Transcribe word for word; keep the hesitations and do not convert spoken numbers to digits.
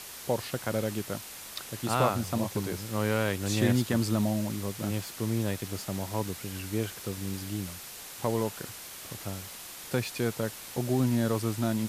Porsche Carrera G T. Taki A, sławny samochód jest. Ojej, no z nie silnikiem z Le Mans i w ogóle. Nie wspominaj tego samochodu, przecież wiesz, kto w nim zginął. Paul Walker. To tak. Jesteście tak ogólnie rozeznani